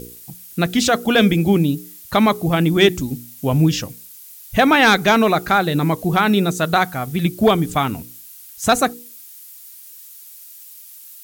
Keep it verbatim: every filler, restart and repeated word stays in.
na kisha kule mbinguni kama kuhani wetu wa mwisho. Hema ya Agano la Kale na makuhani na sadaka vilikuwa mifano. Sasa